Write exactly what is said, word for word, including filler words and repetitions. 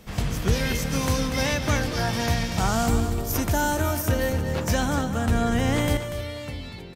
फिर स्कूल में पढ़ना है, आओ सितारों से जहां बनाए